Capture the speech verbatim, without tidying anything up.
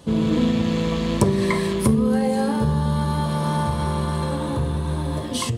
Voyage